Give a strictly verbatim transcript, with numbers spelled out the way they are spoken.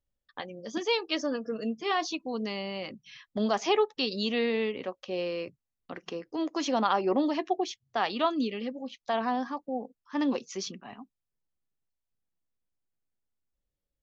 아닙니다. 선생님께서는 그럼 은퇴하시고는 뭔가 새롭게 일을 이렇게, 이렇게 꿈꾸시거나, 아, 요런 거 해보고 싶다, 이런 일을 해보고 싶다 하- 하고 하는 거 있으신가요?